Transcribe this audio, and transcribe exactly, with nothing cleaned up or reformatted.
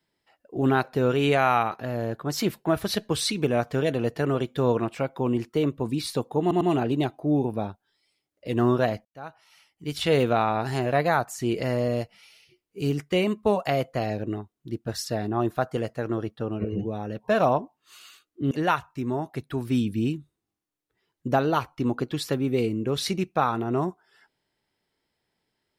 una teoria, eh, come, sì, come fosse possibile la teoria dell'eterno ritorno, cioè con il tempo visto come una linea curva e non retta, diceva eh, ragazzi eh, il tempo è eterno di per sé, no? Infatti l'eterno ritorno è uguale, però l'attimo che tu vivi, dall'attimo che tu stai vivendo si dipanano